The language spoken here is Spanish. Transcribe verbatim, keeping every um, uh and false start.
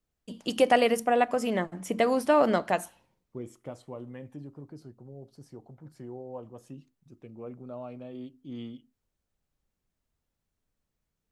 ¿Y, y qué tal eres para la cocina? ¿Si te gusta o no, casi? Pues casualmente yo creo que soy como obsesivo compulsivo o algo así. Yo tengo alguna vaina ahí y